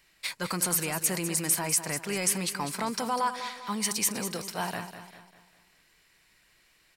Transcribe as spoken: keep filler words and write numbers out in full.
Dokonca s viacerými sme sa aj stretli, aj som ich konfrontovala a oni sa ti smejú do tváre.